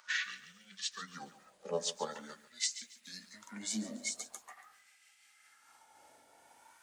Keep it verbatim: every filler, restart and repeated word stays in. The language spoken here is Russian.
Шевелились транспарентности и инклюзивности.